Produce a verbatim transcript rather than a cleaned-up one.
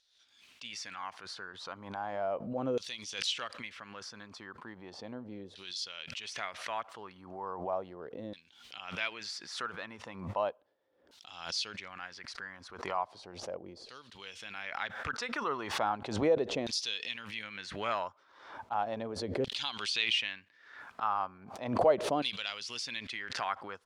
decent officers. I mean, I uh, one of the things that struck me from listening to your previous interviews was uh, just how thoughtful you were while you were in. Uh, that was sort of anything but uh, Sergio and I's experience with the officers that we served with. And I, I particularly found, because we had a chance to interview him as well, uh, and it was a good conversation um, and quite funny, but I was listening to your talk with